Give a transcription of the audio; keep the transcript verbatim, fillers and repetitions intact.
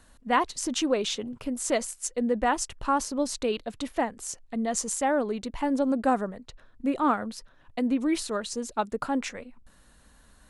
That situation consists in the best possible state of defense and necessarily depends on the government, the arms, and the resources of the country.